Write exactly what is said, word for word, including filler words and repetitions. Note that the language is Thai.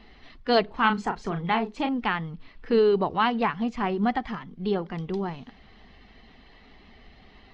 เกิดความสับสนได้เช่นกันคือบอกว่าอยากให้ใช้มาตรฐานเดียวกันด้วย